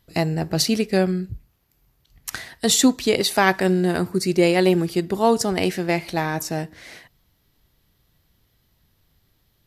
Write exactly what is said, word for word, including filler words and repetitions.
en uh, basilicum. Een soepje is vaak een, een goed idee. Alleen moet je het brood dan even weglaten.